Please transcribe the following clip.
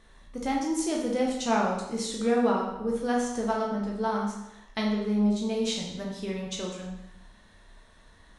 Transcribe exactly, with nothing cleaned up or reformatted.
The tendency of the deaf child is to grow up with less development of lungs and of the imagination than hearing children.